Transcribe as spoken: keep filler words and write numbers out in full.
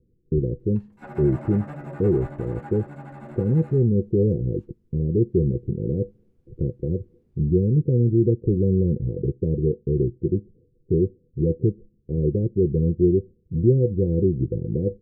Ulaşım, eğitim, ev eşyası, sanat ve mesleğe ait alet ve makineler, kitaplar, güvenlik amacıyla kullanılan aletler ve elektrik, su, yakıt, aidat ve benzeri diğer cari giderler,